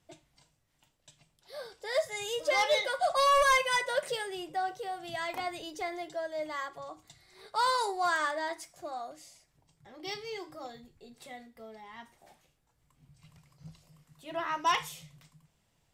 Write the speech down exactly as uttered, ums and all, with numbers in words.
这是enchanted gold. Oh my god! Don't kill me! Don't kill me! I got the enchanted golden apple. Oh wow, that's close. I'm giving you gold enchanted golden apple. Do you know how much?